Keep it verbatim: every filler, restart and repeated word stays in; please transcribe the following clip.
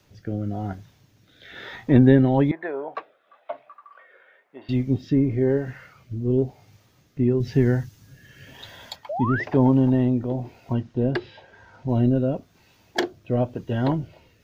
is going on. And then all you do is, you can see here, little deals here. You just go in an angle like this, line it up, drop it down,